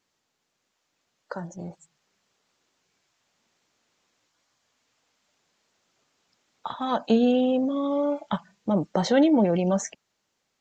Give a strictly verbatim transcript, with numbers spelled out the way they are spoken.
感じです。あ、今、あ、まあ、場所にもよりますけ